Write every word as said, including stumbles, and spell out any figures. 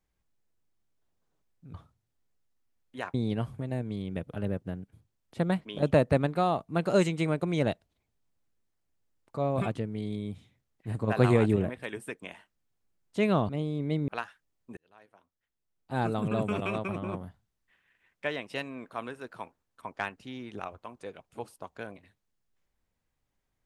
อยากมีเนาะไม่น่ามีแบบอะไรแบบนั้นใช่ไหมมีเออแต่แต่มันก็มันก็เออจริงๆมันก็มีแหละก็อาจจะมีก็แต่ก็เราเยอะอยู่แหละอาจจะยังไม่เคยรู้สึกไงจริงเหรอไม่ไม่มีเปะล่าเดี๋ยวจะเล่าให้ฟัง อ่าลองเล่ามาลองเล่ามาลองเล่ามา ก็อย่างเช่นความรู้สึกของของการที่เราต้องเจอกับพวกสตอกเกอร์ไง